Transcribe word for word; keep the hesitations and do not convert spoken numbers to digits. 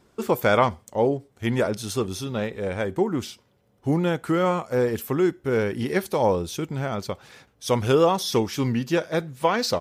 forfatter, og hende jeg altid sidder ved siden af her i Bolius, hun kører et forløb i efteråret sytten her altså, som hedder Social Media Advisor.